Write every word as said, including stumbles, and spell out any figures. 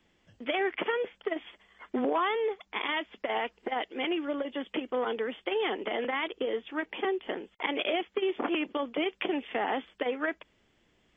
there comes this one aspect that many religious people understand, and that is repentance. And if these people did confess, they repent,